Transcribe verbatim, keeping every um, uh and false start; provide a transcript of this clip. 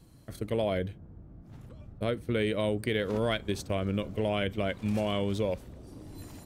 I have to glide. Hopefully I'll get it right this time and not glide like miles off.